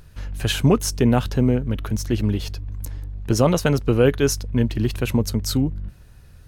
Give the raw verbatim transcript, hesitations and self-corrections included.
verschmutzt den Nachthimmel mit künstlichem Licht. Besonders wenn es bewölkt ist, nimmt die Lichtverschmutzung zu